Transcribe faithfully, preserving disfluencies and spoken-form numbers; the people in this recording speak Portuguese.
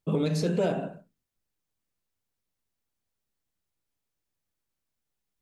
Como é que você tá?